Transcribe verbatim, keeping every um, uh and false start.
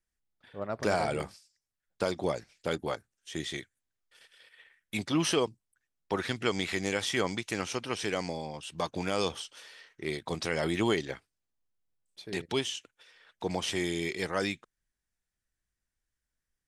Te van a poner Claro, allí. tal cual, tal cual. Sí, sí. Incluso, por ejemplo, mi generación, viste, nosotros éramos vacunados eh, contra la viruela. Sí, Después, como se erradicó